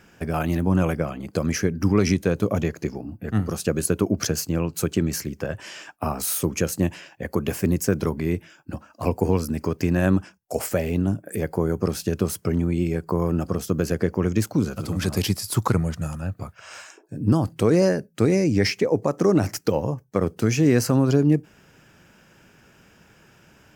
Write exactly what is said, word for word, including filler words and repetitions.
legální nebo nelegální. Tam už je důležité to adjektivum, jako hmm. prostě, abyste to upřesnil, co ti myslíte. A současně jako definice drogy, no alkohol s nikotinem, kofein, jako jo, prostě to splňují jako naprosto bez jakékoliv diskuze. A to můžete říct cukr možná, ne pak? No, to je, to je ještě opatro nad to, protože je samozřejmě